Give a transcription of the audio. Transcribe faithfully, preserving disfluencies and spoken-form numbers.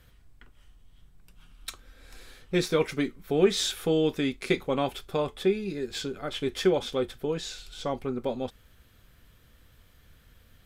Here's the Ultrabeat voice for the Kick One After Party. It's actually a two oscillator voice, sampling the bottom oscillator.